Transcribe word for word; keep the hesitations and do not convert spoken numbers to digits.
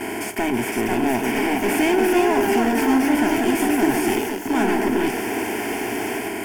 したいんですけれども、エスエムのその参加者の意識として、まあ、あの